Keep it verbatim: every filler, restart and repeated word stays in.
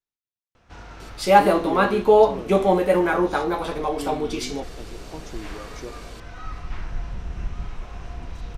Se hace automático, yo puedo meter una ruta, una cosa que me ha gustado muchísimo.